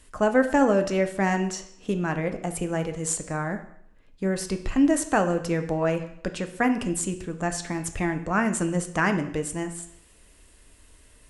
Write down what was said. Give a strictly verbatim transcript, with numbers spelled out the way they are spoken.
"Clever fellow, dear friend," he muttered as he lighted his cigar. "You're a stupendous fellow, dear boy, but your friend can see through less transparent blinds than this diamond business."